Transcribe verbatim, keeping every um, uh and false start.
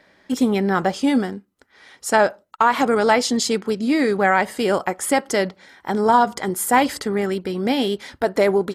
seeking another human. So I have a relationship with you where I feel accepted and loved and safe to really be me, but there will be